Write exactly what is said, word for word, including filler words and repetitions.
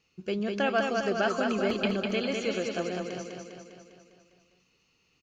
Desempeñó trabajos de bajo nivel en hoteles y restaurantes.